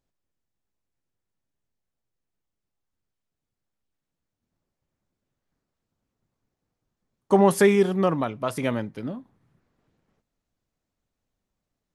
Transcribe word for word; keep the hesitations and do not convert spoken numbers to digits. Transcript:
Como seguir normal, básicamente, ¿no?